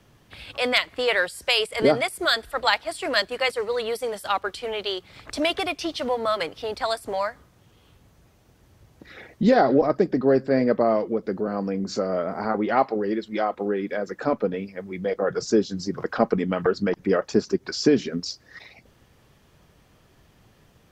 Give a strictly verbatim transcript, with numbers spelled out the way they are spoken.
in that theater space. And yeah. then this month, for Black History Month, you guys are really using this opportunity to make it a teachable moment. Can you tell us more? Yeah, well, I think the great thing about what the Groundlings, uh, how we operate is we operate as a company and we make our decisions. You know, the company members make the artistic decisions.